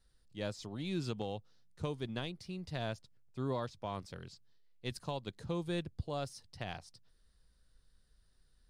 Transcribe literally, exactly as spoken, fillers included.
Yes, reusable COVID nineteen test through our sponsors. It's called the COVID Plus test.